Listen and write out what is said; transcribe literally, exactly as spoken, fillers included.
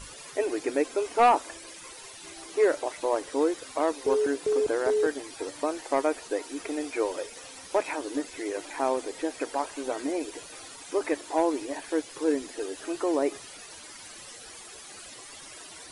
and we can make them talk. Here at Watch the Light Toys, our workers put their effort into the fun products that you can enjoy. Watch how the mystery of how the Jester boxes are made. Look at all the efforts put into the Twinkle Light